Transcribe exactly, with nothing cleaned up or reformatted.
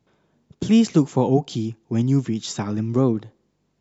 please look for Okey when you reach Sallim Road